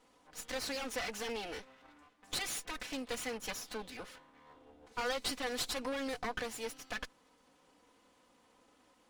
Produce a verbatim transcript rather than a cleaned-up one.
Stresujące egzaminy. Czysta kwintesencja studiów. Ale czy ten szczególny okres jest tak